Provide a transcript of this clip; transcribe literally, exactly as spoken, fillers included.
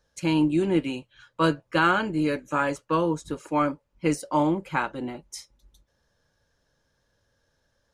maintain unity, but Gandhi advised Bose to form his own cabinet.